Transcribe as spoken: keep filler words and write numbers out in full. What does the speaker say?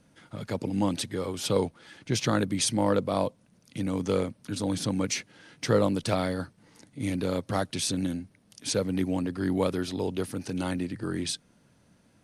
a couple of months ago. So just trying to be smart about, you know, the there's only so much tread on the tire, and uh, practicing in seventy-one degree weather is a little different than ninety degrees.